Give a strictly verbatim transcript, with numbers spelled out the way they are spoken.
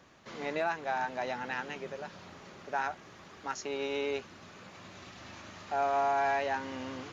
inilah, nggak nggak yang aneh-aneh gitulah. Kita masih uh, yang